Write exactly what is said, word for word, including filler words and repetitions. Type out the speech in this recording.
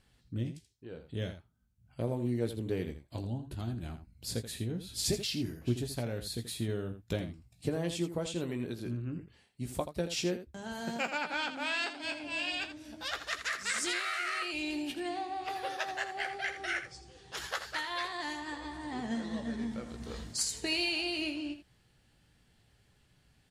Me? Yeah. Yeah. How long have you guys been dating? A long time now. Six years? Six years. We just had our six-year thing. Can I ask you a question? I mean, is it... Mm-hmm. You fuck that shit? Sweet.